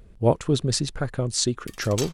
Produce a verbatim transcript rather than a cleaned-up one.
What was Missus Packard's secret trouble?